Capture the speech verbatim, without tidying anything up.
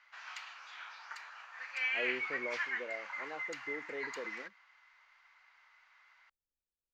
भाई इसे लॉस ही करा। मैंने आपको दो ट्रेड करी है।